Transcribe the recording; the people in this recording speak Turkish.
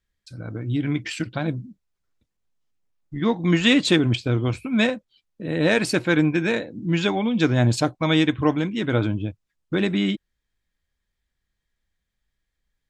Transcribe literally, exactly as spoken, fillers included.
Mesela böyle yirmi küsür tane yok müzeye çevirmişler dostum ve e, her seferinde de müze olunca da yani saklama yeri problem diye biraz önce. Böyle bir